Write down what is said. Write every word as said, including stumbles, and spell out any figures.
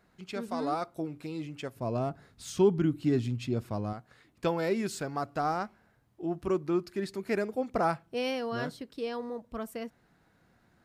A gente ia uhum. falar, com quem a gente ia falar, sobre o que a gente ia falar. Então é isso, é matar o produto que eles estão querendo comprar. É, eu né? acho que é um processo